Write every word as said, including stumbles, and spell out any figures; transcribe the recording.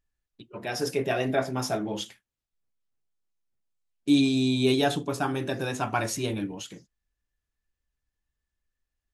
Y lo que hace es que te adentras más al bosque. Y ella supuestamente te desaparecía en el bosque.